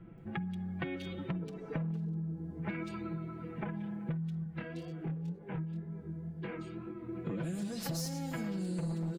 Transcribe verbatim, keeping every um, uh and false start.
Wherever